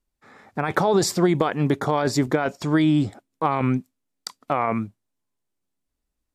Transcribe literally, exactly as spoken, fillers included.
And I call this three button because you've got three um, um,